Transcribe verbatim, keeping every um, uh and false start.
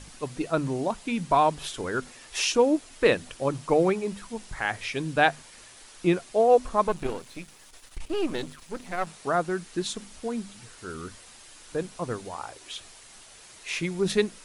of the unlucky Bob Sawyer so bent on going into a passion that, in all probability, payment would have rather disappointed her than otherwise. She was in